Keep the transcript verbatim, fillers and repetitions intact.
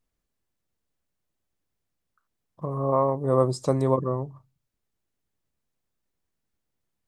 اه، بيبقى مستني بره اهو.